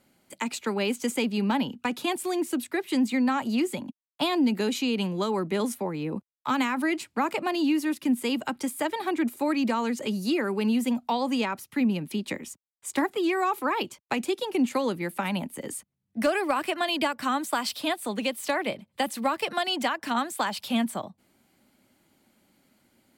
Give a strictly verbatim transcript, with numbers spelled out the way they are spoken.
Extra ways to save you money by canceling subscriptions you're not using and negotiating lower bills for you. On average, Rocket Money users can save up to seven hundred forty dollars a year when using all the app's premium features. Start the year off right by taking control of your finances. Go to rocketmoney.com slash cancel to get started. That's rocketmoney.com slash cancel.